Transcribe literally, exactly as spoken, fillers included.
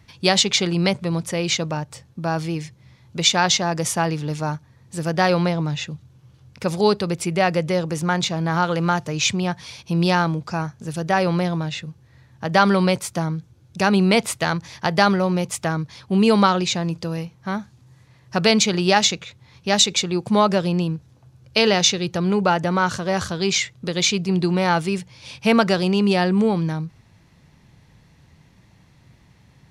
ישק שלי מת במוצאי שבת, באביב, בשעה שעה גסה לבלבה. זה ודאי אומר משהו. קברו אותו בצידי הגדר בזמן שהנהר למטה השמיע המיה עמוקה. זה ודאי אומר משהו. אדם לא מת סתם. גם אם מת סתם, אדם לא מת סתם. ומי אומר לי שאני טועה, אה? הבן שלי, ישק, ישק שלי הוא כמו הגרעינים. אלה אשר יתאמנו באדמה אחרי החריש בראשית דמדומי האביב, הם הגרעינים ייעלמו אמנם.